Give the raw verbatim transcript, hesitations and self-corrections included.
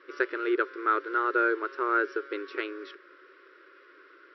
Second lead off the Maldonado, my tyres have been changed